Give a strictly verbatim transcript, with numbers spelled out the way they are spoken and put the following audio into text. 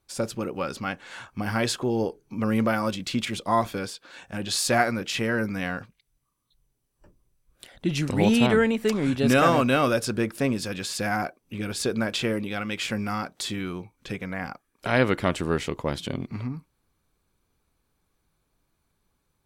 So that's what it was. My my high school marine biology teacher's office, and I just sat in the chair in there. Did you the read or anything, or you just no, kinda... no? That's a big thing. Is I just sat. You got to sit in that chair, and you got to make sure not to take a nap. I have a controversial question. Mm-hmm.